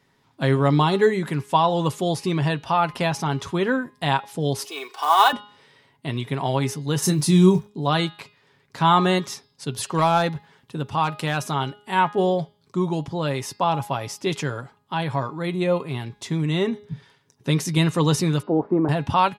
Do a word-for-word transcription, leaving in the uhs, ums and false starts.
A reminder, you can follow the Full Steam Ahead podcast on Twitter at Full Steam Pod, and you can always listen to, like, comment, subscribe to the podcast on Apple, Google Play, Spotify, Stitcher, iHeartRadio, and TuneIn. Thanks again for listening to the Full Steam Ahead podcast.